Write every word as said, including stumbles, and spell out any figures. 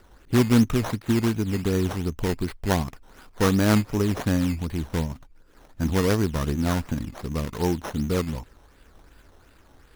He had been persecuted in the days of the Popish plot, for a manfully saying what he thought, and what everybody now thinks about oaths and bedlaw.